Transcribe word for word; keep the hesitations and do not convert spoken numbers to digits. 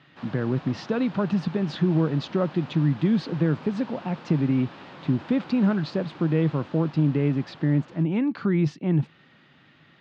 bear with me, study participants who were instructed to reduce their physical activity to fifteen hundred steps per day for fourteen days experienced an increase in